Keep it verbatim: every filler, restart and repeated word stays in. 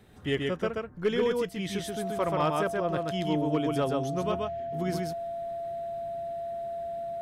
Спектр Галиотти пишет, что информация о планах Киева уволить Залужного вызвала